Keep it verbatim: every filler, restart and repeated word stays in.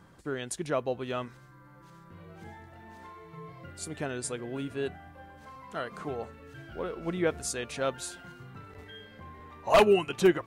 experience. Good job, Bubble Yum. So we kind of just like leave it. All right, cool. What what do you have to say, Chubbs? I wanted to take a